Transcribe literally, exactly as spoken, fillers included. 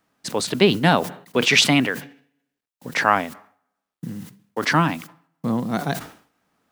supposed to be? No. What's your standard? We're trying. Mm. We're trying. Well, I,